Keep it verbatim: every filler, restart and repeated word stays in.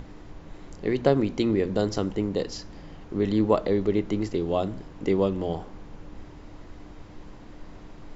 Every time we think we have done something that's really what everybody thinks they want, they want more.